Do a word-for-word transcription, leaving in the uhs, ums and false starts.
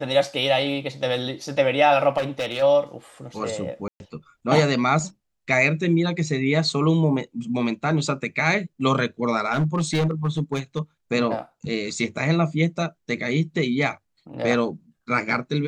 tendrías que ir ahí, que se te, ve- se te vería la ropa interior, uf, no Por sé. supuesto. No, y además, caerte, mira que sería solo un momen- momentáneo, o sea, te caes, lo recordarán por siempre, por supuesto, pero Ya, eh, si estás en la fiesta, te caíste y ya. ya. Pero rasgarte el